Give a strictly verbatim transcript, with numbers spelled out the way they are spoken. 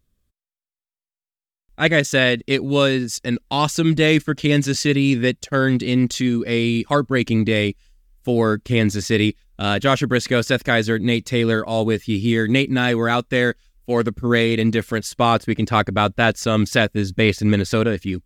Like I said, it was an awesome day for Kansas City that turned into a heartbreaking day for Kansas City. Uh, Joshua Briscoe, Seth Kaiser, Nate Taylor, all with you here. Nate and I were out there for the parade in different spots. We can talk about that some. Seth is based in Minnesota, if you